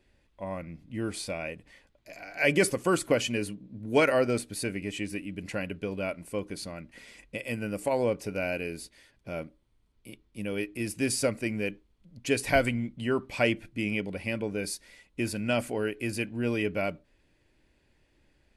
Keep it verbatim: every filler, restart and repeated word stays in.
on your side. I guess the first question is, what are those specific issues that you've been trying to build out and focus on? And then the follow-up to that is, uh, you know, is this something that just having your pipe being able to handle this is enough, or is it really about